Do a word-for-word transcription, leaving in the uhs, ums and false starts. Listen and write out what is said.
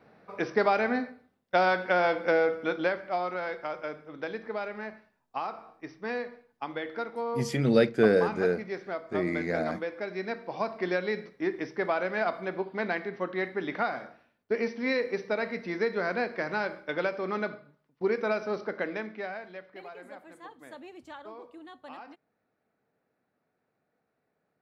इसके बारे में, लेफ्ट और दलित के बारे में, आप इसमें अंबेडकर को like the, the, जिसमें अंबेडकर, अंबेडकर जी ने बहुत क्लियरली इसके बारे में अपने बुक में नाइनटीन फोर्टी एट में लिखा है। तो इसलिए इस तरह की चीजें जो है ना कहना गलत, उन्होंने पूरी तरह से उसका कंडेम किया है लेफ्ट के बारे में अपने बुक में। सभी विचारों को क्यों ना